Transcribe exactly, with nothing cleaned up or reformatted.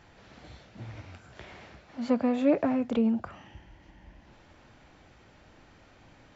закажи айдринк